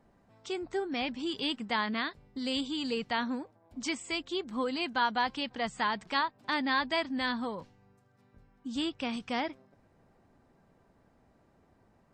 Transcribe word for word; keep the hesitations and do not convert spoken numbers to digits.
किंतु मैं भी एक दाना ले ही लेता हूँ, जिससे कि भोले बाबा के प्रसाद का अनादर न हो। ये कहकर